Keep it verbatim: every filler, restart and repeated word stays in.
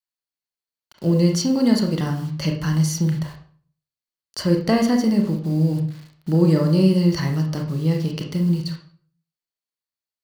오늘 친구 녀석이랑 대판했습니다. 저희 딸 사진을 보고 모 연예인을 닮았다고 이야기했기 때문이죠.